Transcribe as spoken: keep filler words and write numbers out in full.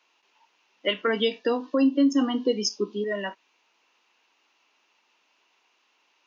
El proyecto fue intensamente discutido en la comunidad.